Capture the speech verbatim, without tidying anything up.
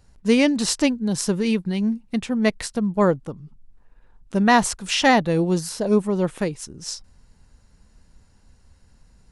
The indistinctness of evening intermixed and blurred them. The mask of shadow was over their faces.